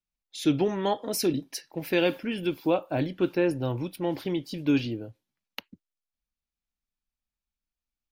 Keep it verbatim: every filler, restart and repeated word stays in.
Ce bombement insolite conférait plus de poids à l'hypothèse d'un voûtement primitif d'ogive.